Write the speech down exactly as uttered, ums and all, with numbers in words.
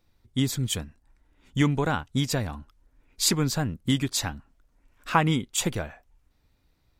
이승준, 윤보라 이자영, 시분산 이규창, 한이 최결.